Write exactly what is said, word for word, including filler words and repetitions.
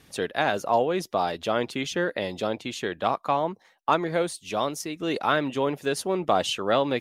Sponsored as always by Johnny T-Shirt and Johnny T Shirt dot com. I'm your host, John Siegley. I'm joined for this one by Sherelle